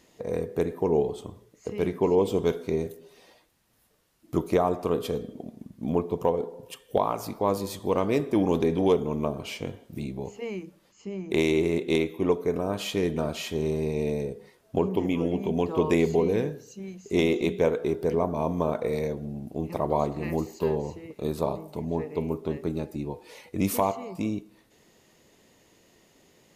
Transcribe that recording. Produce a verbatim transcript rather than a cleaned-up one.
è pericoloso. È Sì, sì. pericoloso perché più che altro, cioè, molto prob- quasi, quasi sicuramente uno dei due non nasce vivo Sì, sì, e, e quello che nasce nasce molto minuto, molto indebolito, sì, debole sì, sì, e, e sì. per, e per la mamma è un, un È uno travaglio stress, molto sì, esatto, molto molto all'indifferenza. impegnativo. E Sì, sì, difatti